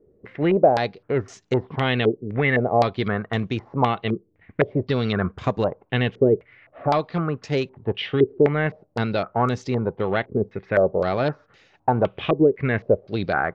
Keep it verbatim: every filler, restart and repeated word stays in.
Fleabag is is trying to win an argument and be smart, in, but she's doing it in public. And it's like, how can we take the truthfulness and the honesty and the directness of Sarah Bareilles and the publicness of Fleabag